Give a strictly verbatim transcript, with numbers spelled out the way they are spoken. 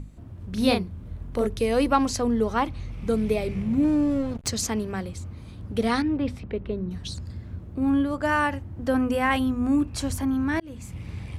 Bien, porque hoy vamos a un lugar donde hay muchos animales, grandes y pequeños. ¿Un lugar donde hay muchos animales?